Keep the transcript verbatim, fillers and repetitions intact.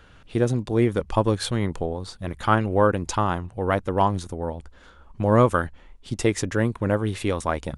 He doesn't believe that public swimming pools and a kind word in time will right the wrongs of the world. Moreover, he takes a drink whenever he feels like it.